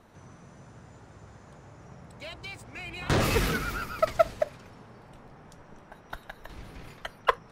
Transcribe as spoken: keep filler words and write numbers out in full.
Get this maniac!